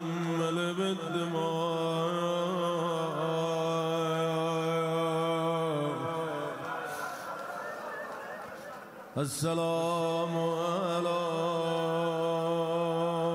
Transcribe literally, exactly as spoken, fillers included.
مل بالدماء السلام على